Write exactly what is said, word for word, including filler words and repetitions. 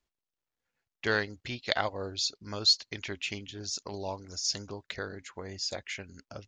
During peak hours most interchanges along the single carriageway section of